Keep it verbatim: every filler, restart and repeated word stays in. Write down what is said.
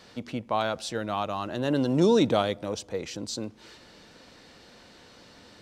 repeat biopsy or not on. And then in the newly diagnosed patients, and